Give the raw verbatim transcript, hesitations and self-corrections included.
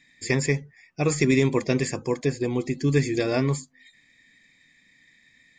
ha recibido importantes aportes de multitud de ciudadanos.